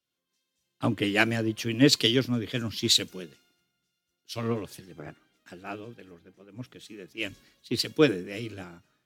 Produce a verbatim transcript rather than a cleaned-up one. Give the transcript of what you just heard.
Aunque ya me ha dicho Inés que ellos no dijeron sí se puede. Solo lo celebraron, al lado de los de Podemos que sí decían sí se puede. De ahí la,